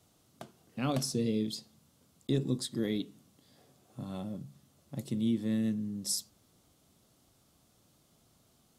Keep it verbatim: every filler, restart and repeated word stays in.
Now it's saved. It looks great. Uh, I can even